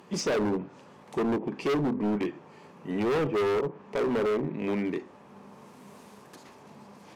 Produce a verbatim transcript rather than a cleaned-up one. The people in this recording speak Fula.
Isañum kono ko kewɗo duuɗe ñooƴo palmaren munde